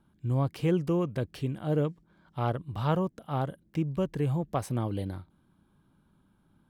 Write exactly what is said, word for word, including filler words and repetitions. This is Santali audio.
ᱱᱚᱣᱟ ᱠᱷᱮᱞ ᱫᱚ ᱫᱚᱠᱠᱷᱤᱱ ᱟᱨᱚᱵ ᱟᱨ ᱵᱷᱟᱨᱚᱛ ᱟᱨ ᱛᱤᱵᱵᱚᱛ ᱨᱮᱦᱚᱸ ᱯᱟᱥᱱᱟᱣ ᱞᱮᱱᱟ ᱾